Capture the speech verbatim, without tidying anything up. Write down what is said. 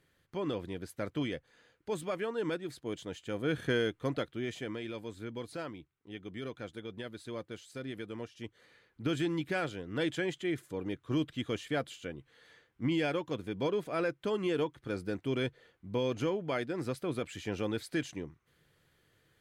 ponownie wystartuje. Pozbawiony mediów społecznościowych kontaktuje się mailowo z wyborcami. Jego biuro każdego dnia wysyła też serię wiadomości do dziennikarzy, najczęściej w formie krótkich oświadczeń. Mija rok od wyborów, ale to nie rok prezydentury, bo Joe Biden został zaprzysiężony w styczniu.